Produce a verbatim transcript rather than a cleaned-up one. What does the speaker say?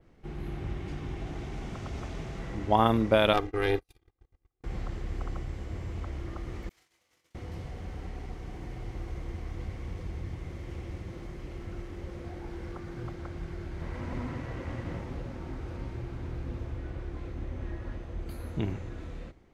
One bad upgrade. Hmm.